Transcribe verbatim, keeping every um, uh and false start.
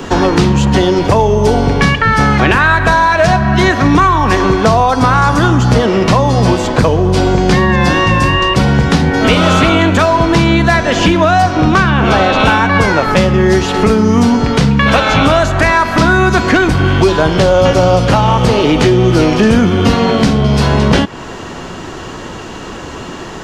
On the roosting pole. When I got up this morning, Lord, my roosting pole was cold. Little Sin told me that she was mine last night when the feathers flew, but she must have flew the coop with another cocky doodle-doo.